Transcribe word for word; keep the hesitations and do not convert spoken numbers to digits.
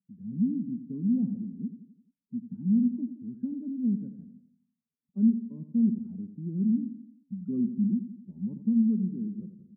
धनी बिचौलियाहरूले किसानहरूको शोषण गरिरहेका छन् अनि असल भारतीयहरूले गल्तीले समर्थन गरिरहेका छन्।